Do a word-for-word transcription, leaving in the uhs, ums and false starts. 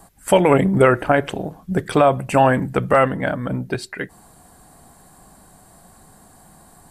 Following their title, the club joined the Birmingham and District.